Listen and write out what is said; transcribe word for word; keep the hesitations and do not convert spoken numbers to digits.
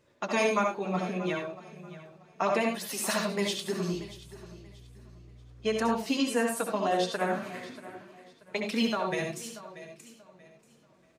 Alguém marcou uma reunião. Alguém precisava mesmo de mim. E então fiz essa palestra incrivelmente.